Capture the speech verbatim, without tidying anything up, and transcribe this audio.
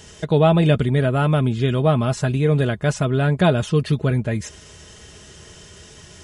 Barack Obama y la primera dama Michelle Obama salieron de la Casa Blanca a las ocho y cuarenta y seis.